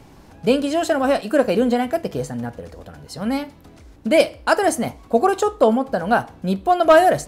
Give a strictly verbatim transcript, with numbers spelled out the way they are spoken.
電気自動車の場合はいくらかいるんじゃないかって計算になってるってことなんですよね。で、あとですね、ここでちょっと思ったのが、日本の場合はです